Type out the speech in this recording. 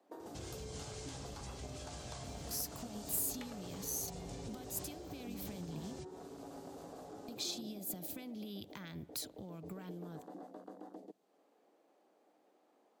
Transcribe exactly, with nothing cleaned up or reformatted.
Looks quite serious, but still very friendly. Like she is a friendly aunt or grandmother.